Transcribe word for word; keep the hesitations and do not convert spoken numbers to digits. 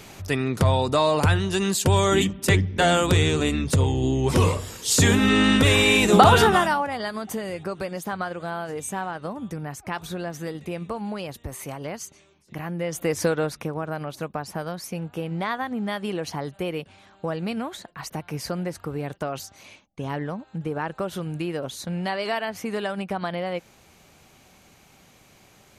Then called all hands and swore he'd take their whale in tow. Soon may the Vamos a hablar ahora en la noche de COPE, en esta madrugada de sábado, de unas cápsulas del tiempo muy especiales. Grandes tesoros que guarda nuestro pasado sin que nada ni nadie los altere, o al menos hasta que son descubiertos. Te hablo de barcos hundidos. Navegar ha sido la única manera de